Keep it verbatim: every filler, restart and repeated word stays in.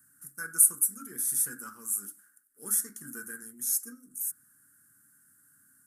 Nerede satılır ya şişede hazır. O şekilde denemiştim.